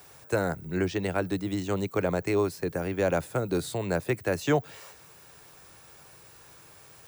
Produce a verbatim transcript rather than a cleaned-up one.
Le général de division Nicolas Mateos est arrivé à la fin de son affectation.